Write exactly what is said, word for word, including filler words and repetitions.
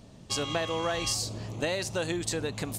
It's a medal race. There's the hooter that can